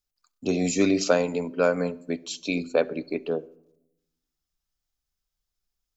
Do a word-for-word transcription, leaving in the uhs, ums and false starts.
They usually find employment with steel fabricator.